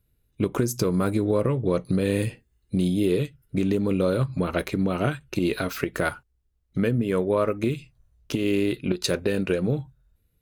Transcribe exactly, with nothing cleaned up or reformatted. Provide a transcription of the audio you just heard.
Lukristo ma giwoto wot me niye gilimo loyo mwaka ki mwaka ki Afrika me miyo worogi ki lucat den remo